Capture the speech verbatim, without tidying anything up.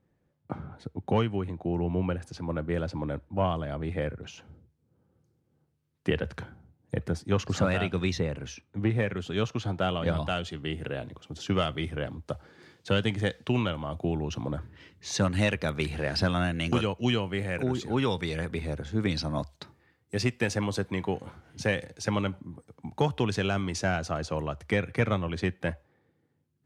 Koivuihin kuuluu mun mielestä semmoinen vielä semmoinen vaalea viherrys. Tiedätkö? Että joskus se on eri kuin viserrys. Viherrys. Joskushan täällä on Joo. ihan täysin vihreä, niin kuin syvää vihreä, mutta se on jotenkin se tunnelmaan kuuluu semmoinen. Se on herkän vihreä, sellainen niin kuin ujo, ujo viherrys. U, ujo viherrys, hyvin sanottu. Ja sitten semmoiset niin kuin se semmoinen kohtuullisen lämmin sää saisi olla, että ker, kerran oli sitten